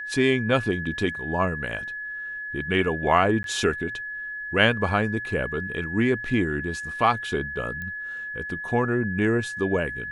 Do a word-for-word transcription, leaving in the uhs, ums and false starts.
seeing nothing to take alarm at. It made a wide circuit, ran behind the cabin, and reappeared, as the fox had done, at the corner nearest the wagon.